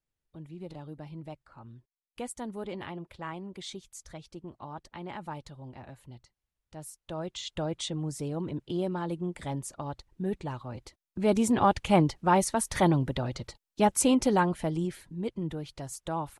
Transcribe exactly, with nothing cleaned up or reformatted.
und wie wir darüber hinwegkommen. Gestern wurde in einem kleinen, geschichtsträchtigen Ort eine Erweiterung eröffnet. Das Deutsch-Deutsche Museum im ehemaligen Grenzort Mödlareuth. Wer diesen Ort kennt, weiß, was Trennung bedeutet. Jahrzehntelang verlief mitten durch das Dorf